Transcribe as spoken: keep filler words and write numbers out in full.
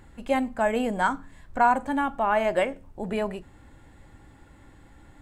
കഴിയുന്ന പ്രാർത്ഥനാ പായകൾ ഉപയോഗിക്കും.